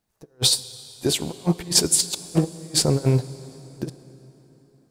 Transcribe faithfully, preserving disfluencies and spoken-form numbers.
there's this round piece that's sideways, and then